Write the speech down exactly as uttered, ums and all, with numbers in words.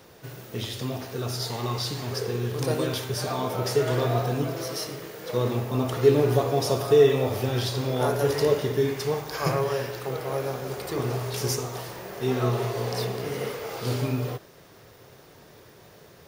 Et justement, tu étais là ce soir-là aussi, donc c'était ton voyage précédent à Bruxelles, voilà, botanique. Si, si. Tu vois, donc on a pris des longues vacances après et on revient justement ah, pour toi qui était toi. Ah ouais, comme par là, nocturne. Voilà, c'est ça. Et euh, donc,